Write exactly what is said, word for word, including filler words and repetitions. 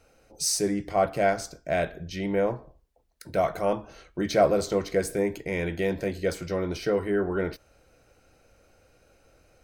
city podcast at gmail dot com. Reach out, let us know what you guys think. And again, thank you guys for joining the show here. We're going to